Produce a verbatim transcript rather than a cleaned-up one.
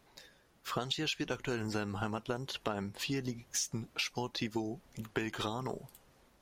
Francia spielt aktuell in seinem Heimatland beim viertligisten Sportivo Belgrano.